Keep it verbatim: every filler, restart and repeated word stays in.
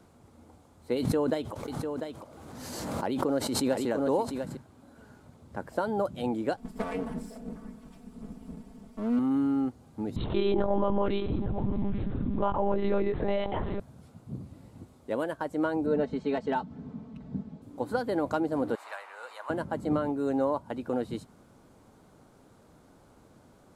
成長太鼓、成長太鼓、張り子の獅子頭とたくさんの縁起が伝わります。うーん、虫のお守りは面白いですね。山名八幡宮の獅子頭、子育ての神様と知られる山名八幡宮の張り子の獅子